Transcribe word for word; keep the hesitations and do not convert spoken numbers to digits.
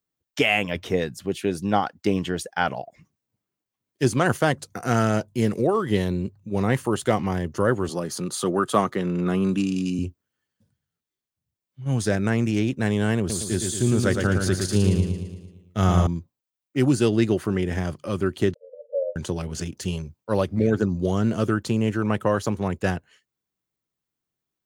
gang of kids, which was not dangerous at all. As a matter of fact, uh, in Oregon, when I first got my driver's license, so we're talking ninety, what was that, ninety-eight, ninety-nine? It was, it was as, as soon as, as I turned sixteen. Um, it was illegal for me to have other kids until I was eighteen, or like more than one other teenager in my car, something like that.